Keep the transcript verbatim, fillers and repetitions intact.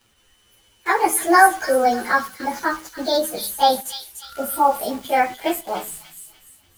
How does slow cooling of the hot gases fade dissolve in pure crystals?